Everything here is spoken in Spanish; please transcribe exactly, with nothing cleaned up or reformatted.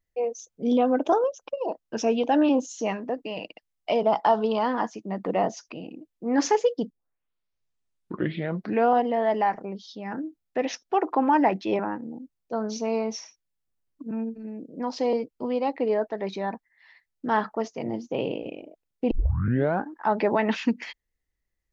Pues, la verdad es que, o sea, yo también siento que era, había asignaturas que, no sé si quitar, por ejemplo, lo de la religión, pero es por cómo la llevan, ¿no? Entonces, mm, no sé, hubiera querido tal vez llevar más cuestiones de filosofía, aunque bueno,